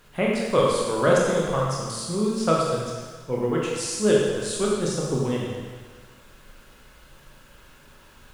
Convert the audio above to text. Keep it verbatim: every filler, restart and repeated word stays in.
Hank's hoofs were resting upon some smooth substance over which it slid with the swiftness of the wind.